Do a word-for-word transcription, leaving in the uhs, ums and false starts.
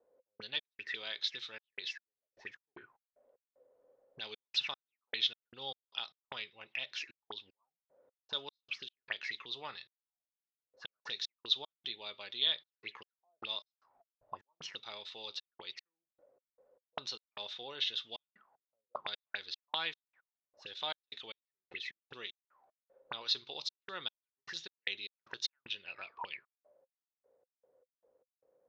The negative two x differentiates the negative two. Now we want to find the equation of normal at the point when x equals one. So we'll substitute x equals one in. So x equals one, dy by dx equals five lots of one to the power four take away two. one to the power four is just one. By five is five. So five take away two gives you three. Now it's important to remember this is the gradient of the tangent at that point.